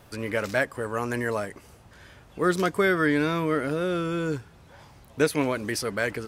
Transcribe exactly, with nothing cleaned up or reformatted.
and you got a back quiver on, then you're like, where's my quiver, you know? Where, uh... This one wouldn't be so bad because